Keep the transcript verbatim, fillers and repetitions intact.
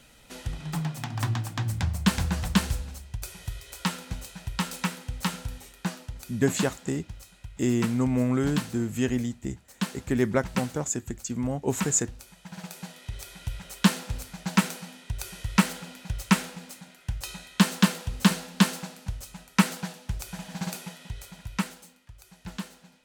de fierté et, nommons-le, de virilité. Et que les Black Panthers, effectivement, offraient cette